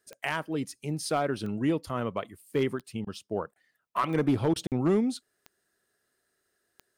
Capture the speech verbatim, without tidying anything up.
athletes, insiders in real time about your favorite team or sport. I'm going to be hosting rooms